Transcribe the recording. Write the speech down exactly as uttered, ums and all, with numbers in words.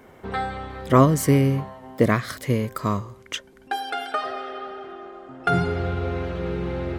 راز درخت کاج.